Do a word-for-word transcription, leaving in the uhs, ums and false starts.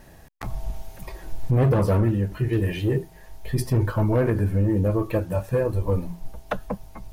Née dans un milieu privilégié, Christine Cromwell est devenue une avocate d'affaires de renom.